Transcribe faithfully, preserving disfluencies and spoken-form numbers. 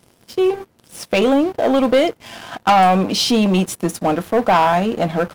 she's failing a little bit. Um, she meets this wonderful guy in her